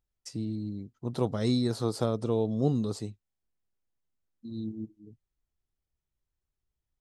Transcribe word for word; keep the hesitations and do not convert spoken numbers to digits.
Sí, otro país, eso, o sea, otro mundo, sí. Y